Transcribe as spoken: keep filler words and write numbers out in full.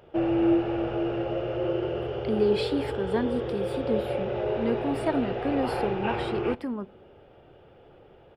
Les chiffres indiqués ci-dessus ne concernent que le seul marché automobile.